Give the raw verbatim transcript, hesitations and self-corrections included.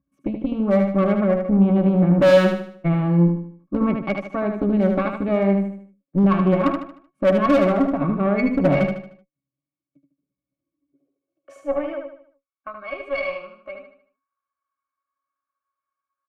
speaking with one of our community members and Lumen experts, Lumen ambassadors, Nadia. So Nadia, welcome. How are you today? How are you? Amazing. Thank you.